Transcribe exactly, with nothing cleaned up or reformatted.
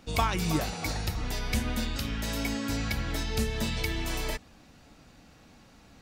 Bahia.